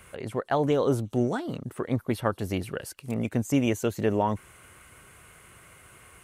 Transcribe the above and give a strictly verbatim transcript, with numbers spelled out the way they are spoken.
is where L D L is blamed for increased heart disease risk. And you can see the associated long